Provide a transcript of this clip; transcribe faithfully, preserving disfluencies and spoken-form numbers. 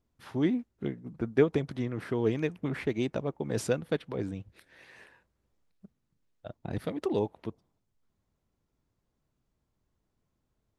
Fui, deu tempo de ir no show ainda, eu cheguei e tava começando o Fat Boyzinho. Aí foi muito louco, pô.